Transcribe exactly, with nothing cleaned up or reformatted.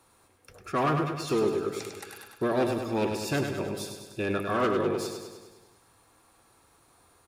Crowned soldiers were also called sentinels, then argos.